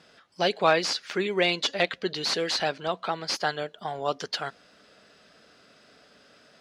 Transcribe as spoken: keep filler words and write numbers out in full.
Likewise, free-range egg producers have no common standard on what the term